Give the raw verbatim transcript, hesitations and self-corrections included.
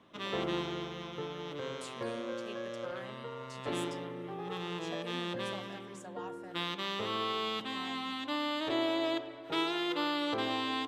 to take the time to just check in with yourself every so often.